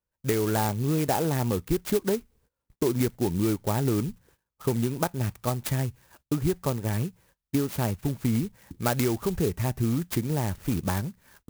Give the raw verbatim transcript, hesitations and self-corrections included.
đều là ngươi đã làm ở kiếp trước đấy. Tội nghiệp của ngươi quá lớn, không những bắt nạt con trai, ức hiếp con gái, tiêu xài phung phí, mà điều không thể tha thứ chính là phỉ báng,